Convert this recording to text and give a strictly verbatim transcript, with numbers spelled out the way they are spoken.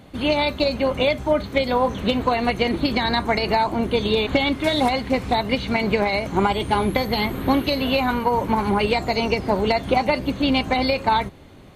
ये है कि जो एयरपोर्ट्स पे लोग जिनको इमरजेंसी जाना पड़ेगा उनके लिए सेंट्रल हेल्थ एस्टेब्लिशमेंट जो है हमारे काउंटर्स हैं उनके लिए हम वो मुहैया करेंगे सहूलत कि अगर किसी ने पहले कार्ड